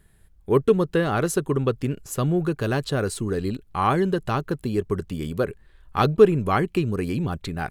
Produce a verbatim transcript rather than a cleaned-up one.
ஒட்டுமொத்த அரச குடும்பத்தின் சமூக கலாச்சார சூழலில் ஆழ்ந்த தாக்கத்தை ஏற்படுத்திய இவர் அக்பரின் வாழ்க்கை முறையை மாற்றினார்.